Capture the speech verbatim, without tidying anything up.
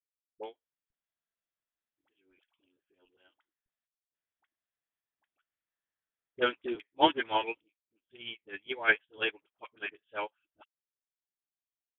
Well, we clean the field out. Going to Mongo model, you can see the U I is still able to populate itself